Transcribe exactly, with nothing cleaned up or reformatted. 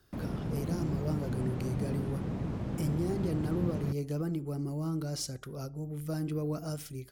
Era amawanga gano ge galiwa? Ennyanja Nnalubaale yeegabanibwa amawanga asatu ag'obuvanjuba bwa Africa.